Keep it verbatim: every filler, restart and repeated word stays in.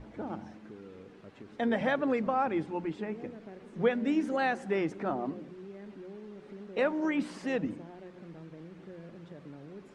God. And the heavenly bodies will be shaken. When these last days come, every city